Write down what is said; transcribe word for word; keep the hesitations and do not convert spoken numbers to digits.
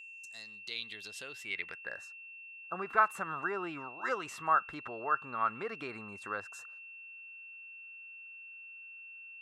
and dangers associated with this. And we've got some really, really smart people working on mitigating these risks.